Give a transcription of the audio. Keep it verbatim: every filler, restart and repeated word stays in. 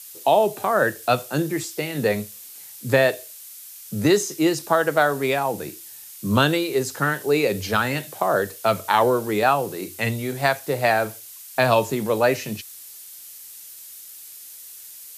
All part of understanding that this is part of our reality. Money is currently a giant part of our reality, and you have to have a healthy relationship.